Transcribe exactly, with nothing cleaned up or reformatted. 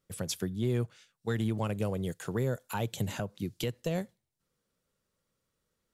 difference for you. Where do you want to go in your career? I can help you get there.